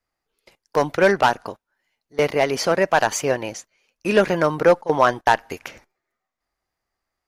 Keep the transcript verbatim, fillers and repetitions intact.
Compró el barco, le realizó reparaciones y lo renombró como Antarctic.